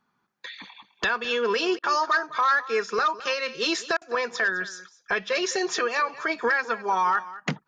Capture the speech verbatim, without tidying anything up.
W. Lee Colburn Park is located east of Winters, adjacent to Elm Creek Reservoir.